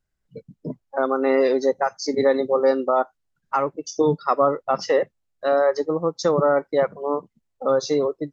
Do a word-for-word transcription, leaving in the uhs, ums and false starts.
আহ, মানে ওই যে কাচ্চি বিরিয়ানি বলেন বা আরো কিছু খাবার আছে, আহ, যেগুলো হচ্ছে ওরা আর কি এখনো আহ, সেই ঐতিহ্য